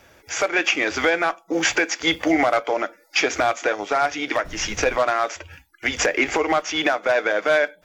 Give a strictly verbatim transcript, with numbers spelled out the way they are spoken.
Srdečně zve na ústecký půlmaraton šestnáctého září dva tisíce dvanáct. Více informací na w w w